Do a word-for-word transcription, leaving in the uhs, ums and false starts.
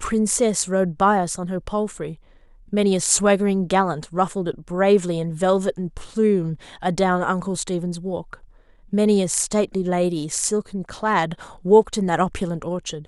princess rode by us on her palfrey. Many a swaggering gallant ruffled it bravely in velvet and plume adown Uncle Stephen's Walk. Many a stately lady, silken clad, walked in that opulent orchard.